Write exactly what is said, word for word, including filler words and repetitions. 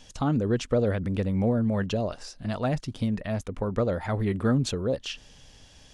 time, the rich brother had been getting more and more jealous, and at last he came to ask the poor brother how he had grown so rich.